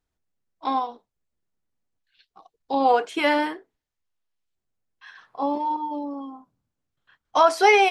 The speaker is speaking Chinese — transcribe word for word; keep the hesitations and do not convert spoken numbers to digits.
哦哦天，哦哦，所以